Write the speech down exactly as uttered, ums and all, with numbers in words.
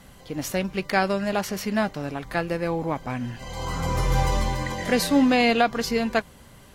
quien está implicado en el asesinato del alcalde de Uruapan. Presume la presidenta